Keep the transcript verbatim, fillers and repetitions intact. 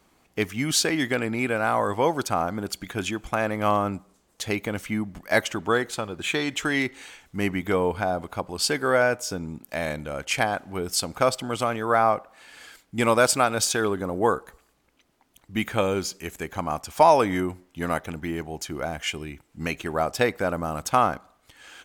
If you say you're going to need an hour of overtime and it's because you're planning on taking a few extra breaks under the shade tree, maybe go have a couple of cigarettes and, and uh, chat with some customers on your route, you know, that's not necessarily going to work. Because if they come out to follow you, you're not going to be able to actually make your route take that amount of time.